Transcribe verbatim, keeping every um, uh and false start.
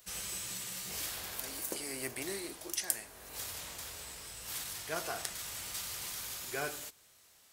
E, e bine cu ce are? Gata. Gata.